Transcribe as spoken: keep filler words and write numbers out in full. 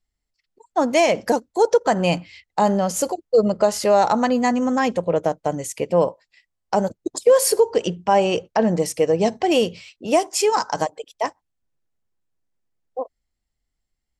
なので、学校とかね、あの、すごく昔はあまり何もないところだったんですけど、あの、土地はすごくいっぱいあるんですけど、やっぱり家賃は上がってきた。